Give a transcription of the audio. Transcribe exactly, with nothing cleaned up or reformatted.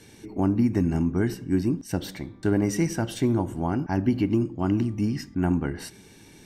only the numbers using substring. So when I say substring of one, I'll be getting only these numbers.